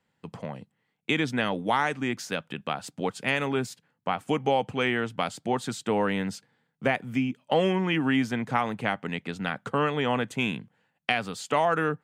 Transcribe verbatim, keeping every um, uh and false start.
the point. It is now widely accepted by sports analysts, by football players, by sports historians, that the only reason Colin Kaepernick is not currently on a team as a starter